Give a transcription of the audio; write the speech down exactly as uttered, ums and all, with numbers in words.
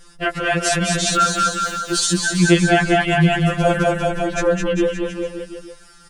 After that season, the succeeding back again, the